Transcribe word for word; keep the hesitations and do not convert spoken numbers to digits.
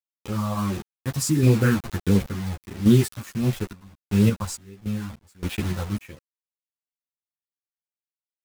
Это сильно ударит по котелу экономики. Не исключено, что это будет не последнее совершение добычи